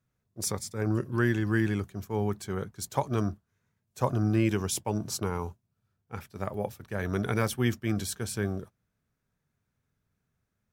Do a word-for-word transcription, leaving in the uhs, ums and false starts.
on Saturday, and re- really, really looking forward to it, because Tottenham, Tottenham need a response now after that Watford game. And, and as we've been discussing